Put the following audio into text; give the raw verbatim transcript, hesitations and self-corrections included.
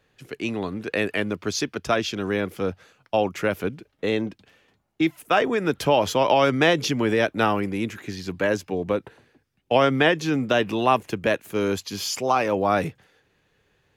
for England and, and the precipitation around for Old Trafford. And if they win the toss, I, I imagine, without knowing the intricacies of baseball, but I imagine they'd love to bat first, just slay away.